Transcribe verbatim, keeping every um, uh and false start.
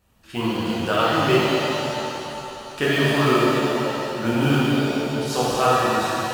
une d'arriver. Quel est pour le, le nœud central